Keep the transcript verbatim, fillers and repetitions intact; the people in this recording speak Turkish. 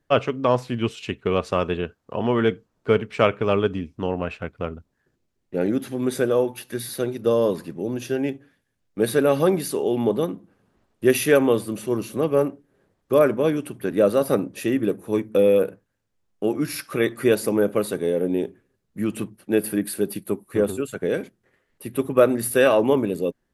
Daha çok dans videosu çekiyorlar sadece. Ama böyle garip şarkılarla değil, normal şarkılarla. Yani YouTube'un mesela o kitlesi sanki daha az gibi. Onun için hani mesela hangisi olmadan yaşayamazdım sorusuna ben galiba YouTube'da. Ya zaten şeyi bile koy, e, o üç kre- kıyaslama yaparsak eğer hani YouTube, Netflix ve TikTok'u Hı hı. kıyaslıyorsak eğer TikTok'u ben listeye almam bile zaten.